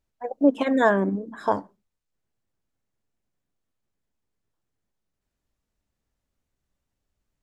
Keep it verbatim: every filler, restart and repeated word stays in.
มันก็มีแค่นั้นค่ะ